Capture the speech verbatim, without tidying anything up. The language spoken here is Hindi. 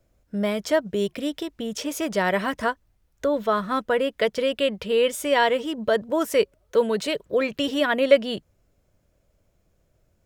मैं जब बेकरी के पीछे से जा रहा था तो वहाँ पड़े कचरे के ढेर से आ रही बदबू से तो मुझे उल्टी ही आने लगी।